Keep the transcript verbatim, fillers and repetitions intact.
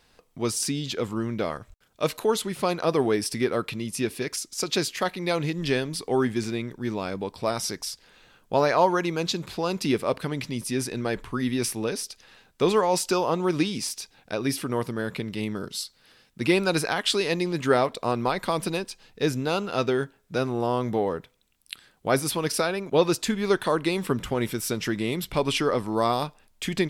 was Siege of Rundar. Of course, we find other ways to get our Knizia fix, such as tracking down hidden gems or revisiting reliable classics. While I already mentioned plenty of upcoming Knizias in my previous list, those are all still unreleased, at least for North American gamers. The game that is actually ending the drought on my continent is none other than Longboard. Why is this one exciting? Well, this tubular card game from twenty-fifth Century Games, publisher of Ra, Tutankhamun